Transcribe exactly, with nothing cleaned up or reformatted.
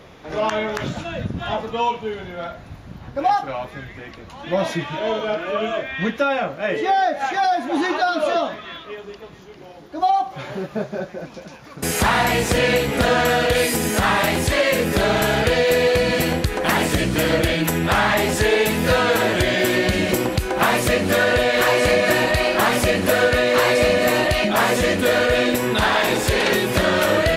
Half het door duwen nu, hè. Kom op! Lassie. Moet dat, joh. Hey. Yes, yes, muziek dansen! Kom op! Hij zit erin, hij zit erin. Hij zit erin, hij zit erin. Hij zit erin, hij zit erin, hij zit erin. Hij zit erin, hij zit erin.